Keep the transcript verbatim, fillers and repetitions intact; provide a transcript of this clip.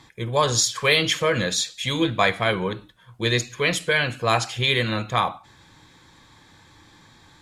It was a strange furnace, fueled by firewood, with a transparent flask hidden on top.